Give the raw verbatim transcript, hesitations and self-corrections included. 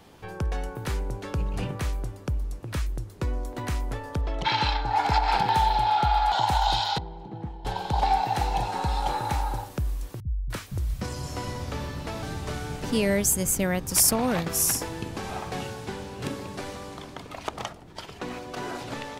Here's the Ceratosaurus.